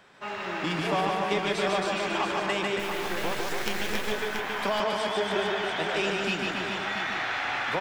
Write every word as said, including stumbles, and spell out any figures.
Van Gibbers was in achtennegentig, was tien minuten, twaalf seconden en één tiende.